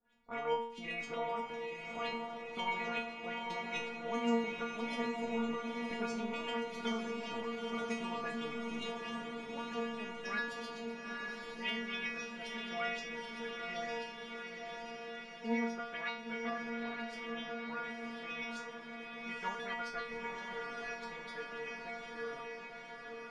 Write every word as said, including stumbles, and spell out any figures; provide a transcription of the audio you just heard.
I don't know if P A is going on, but it's only like, like, when you look at it for, because the impact is not sure, it will eventually be one and threats, anything in the situation is, here's the back of the complex, you need to play it in Phoenix, you don't have a second base, that seems to be a picture of